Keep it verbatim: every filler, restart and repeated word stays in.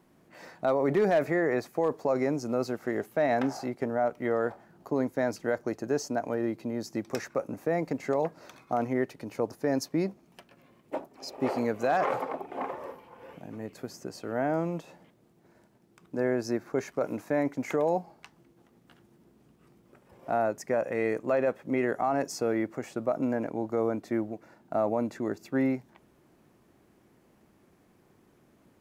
Uh, what we do have here is four plugins, and those are for your fans. You can route your cooling fans directly to this, and that way you can use the push button fan control on here to control the fan speed. Speaking of that, I may twist this around. There's the push button fan control. Uh, it's got a light up meter on it, so you push the button and it will go into uh, one, two, or three.